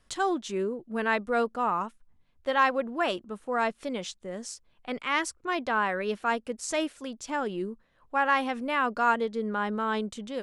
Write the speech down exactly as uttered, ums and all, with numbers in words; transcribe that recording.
told you, when I broke off, that I would wait before I finished this, and asked my diary if I could safely tell you what I have now got it in my mind to do.